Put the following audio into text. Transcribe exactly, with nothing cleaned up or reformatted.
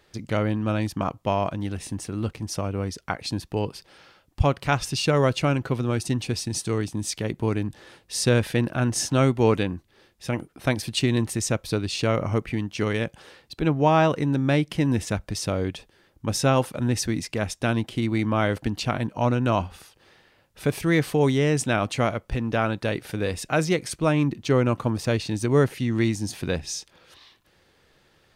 How's it going? My name's Matt Bart and you listen to the Looking Sideways Action Sports podcast, the show where I try and uncover the most interesting stories in skateboarding, surfing and snowboarding. So thanks for tuning into this episode of the show. I hope you enjoy it. It's been a while in the making, this episode. Myself and this week's guest, Danny Kiwi Meyer, have been chatting on and off for three or four years now, trying to pin down a date for this. As he explained during our conversations, there were a few reasons for this.